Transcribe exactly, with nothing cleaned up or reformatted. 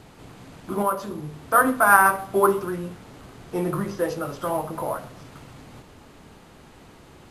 We're going to thirty-five forty-three in the Greek section of the Strong's Concordance.